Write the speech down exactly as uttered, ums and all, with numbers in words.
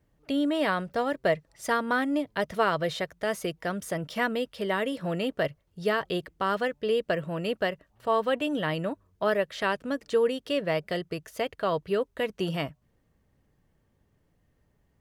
टीमें आमतौर पर सामान्य अथवा आवश्यकता से कम संख्या में खिलाड़ी होने पर या एक पावर प्ले पर होने पर फॉरवर्डिंग लाइनों और रक्षात्मक जोड़ी के वैकल्पिक सेट का उपयोग करती हैं।